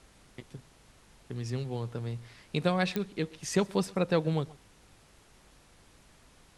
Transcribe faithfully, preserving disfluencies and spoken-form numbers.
Filmezinho bom também. Então eu acho que eu, se eu fosse para ter alguma